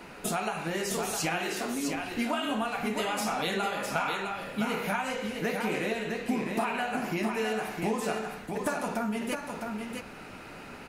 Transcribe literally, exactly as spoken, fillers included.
Usar las redes sociales, amigos. Igual nomás la gente va a saber la verdad y dejar de, de querer de culpar a la gente de las cosas. Está totalmente, está totalmente